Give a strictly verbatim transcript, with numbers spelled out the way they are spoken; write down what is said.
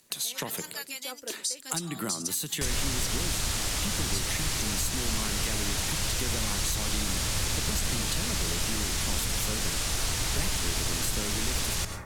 catastrophic. Underground, the situation was worse. People were trapped in small mine galleries put together like sardines. It must have been terrible if you were claustrophobic. That evidence, though, we left